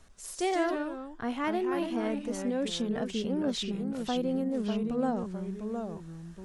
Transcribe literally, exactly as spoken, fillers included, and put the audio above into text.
Still, I had in my head this notion of the Englishman fighting in the room below.